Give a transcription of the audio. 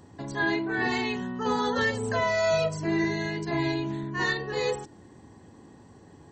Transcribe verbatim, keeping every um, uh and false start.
I pray, all I say today, and this